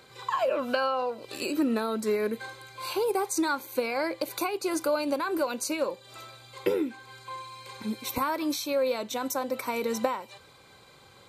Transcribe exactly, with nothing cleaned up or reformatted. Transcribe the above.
I don't know. Even know, dude. Hey, that's not fair. If Kaito's going, then I'm going too. Pouting Shiria jumps onto Kaito's back.